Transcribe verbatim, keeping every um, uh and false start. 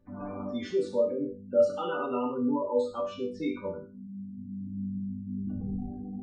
Sie schlussfolgern, dass alle Alarme nur aus Abschnitt C kommen.